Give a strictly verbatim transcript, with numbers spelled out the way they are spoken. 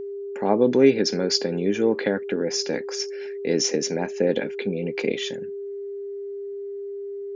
Probably his most unusual characteristics is his method of communication.